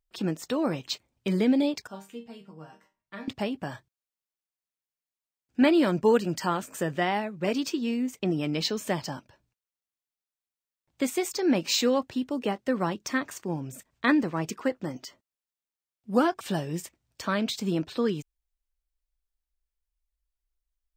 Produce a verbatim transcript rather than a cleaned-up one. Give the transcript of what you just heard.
Document storage. Eliminate costly paperwork and paper. Many onboarding tasks are there, ready to use in the initial setup. The system makes sure people get the right tax forms and the right equipment. Workflows timed to the employee's